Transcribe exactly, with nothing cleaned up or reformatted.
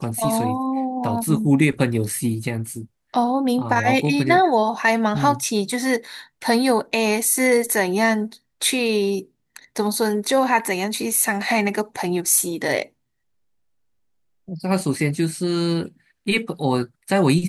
关系，所以导哦，致忽略朋友 C 这样子哦，明白。啊。然后过后诶，朋友那我还蛮好嗯奇，就是朋友 A 是怎样去，怎么说呢？就他怎样去伤害那个朋友 C 的？诶，他首先就是因为我在我印